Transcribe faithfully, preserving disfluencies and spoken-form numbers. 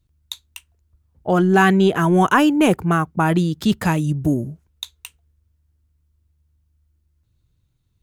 Ọ̀la ni àwọn I N E C máa parí kíka ìbò.